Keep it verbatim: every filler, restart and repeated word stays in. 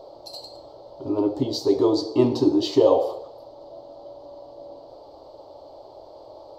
and then a piece that goes into the shelf.